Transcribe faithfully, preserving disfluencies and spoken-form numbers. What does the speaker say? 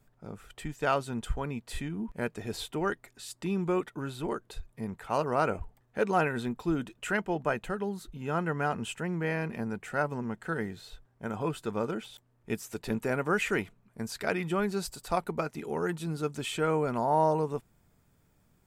of two thousand twenty-two at the historic Steamboat Resort in Colorado. Headliners include Trampled by Turtles, Yonder Mountain String Band, and the Traveling McCurries, and a host of others. It's the tenth anniversary, and Scotty joins us to talk about the origins of the show and all of the